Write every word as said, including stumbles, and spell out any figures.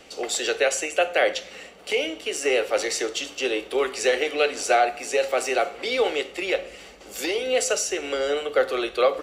ou seja, até às seis da tarde. Quem quiser fazer seu título de eleitor, quiser regularizar, quiser fazer a biometria, vem essa semana no cartório eleitoral,